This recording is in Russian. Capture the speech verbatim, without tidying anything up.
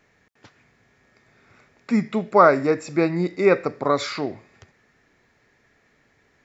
ты тупая я тебя не это прошу